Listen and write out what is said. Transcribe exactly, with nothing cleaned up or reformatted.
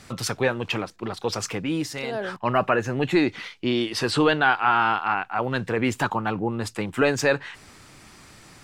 se cuidan mucho las, las cosas que dicen, claro. o no aparecen mucho y, y se suben a, a, a una entrevista con algún este, influencer.